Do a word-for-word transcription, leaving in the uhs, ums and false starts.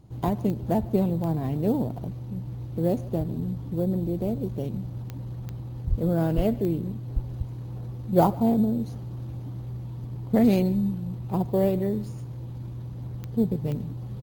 I think that's the only one I knew of. The rest of them, women did everything. They were on every drop hammers, crane operators, everything.